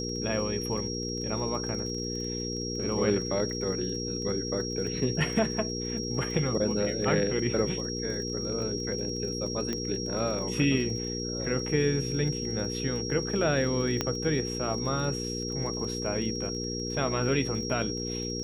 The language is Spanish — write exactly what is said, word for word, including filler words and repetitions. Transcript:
La de Bodyform. Era más bacana. Pero Body bueno. Factory, es Body Factory. bueno, bueno Body eh, Factory. Pero ¿por qué? ¿Cuál es la diferencia? ¿Está más inclinada o sí, menos inclinada? Creo que es la inclinación. Creo que la de Body Factory está más como acostadita, o sea, más horizontal.